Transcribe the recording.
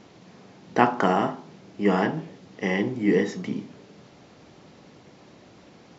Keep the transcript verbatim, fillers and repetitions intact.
Taka Yuan and U S D